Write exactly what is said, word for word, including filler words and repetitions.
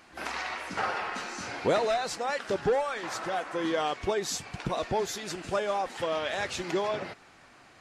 Well, last night the boys got the uh, place, uh, postseason playoff uh, action going.